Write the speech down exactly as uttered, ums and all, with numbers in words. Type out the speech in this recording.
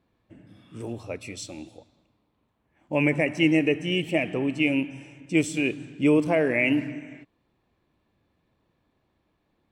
如何去生活。我们看今天的第一篇读经，就是犹太人